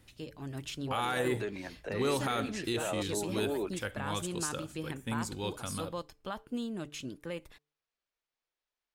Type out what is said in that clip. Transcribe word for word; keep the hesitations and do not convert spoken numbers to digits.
o noční I will have issues with technological stuff. Like things will come up. Sobot platný noční klid